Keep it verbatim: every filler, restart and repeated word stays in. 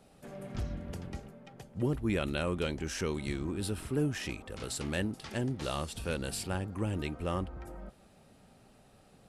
What we are now going to show you is a flow sheet of a cement and blast furnace slag grinding plant